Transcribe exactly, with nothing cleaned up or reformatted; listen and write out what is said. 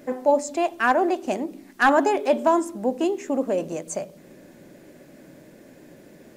পোস্টে আরও লিখেন, আমাদের অ্যাডভান্স বুকিং শুরু হয়ে গিয়েছে।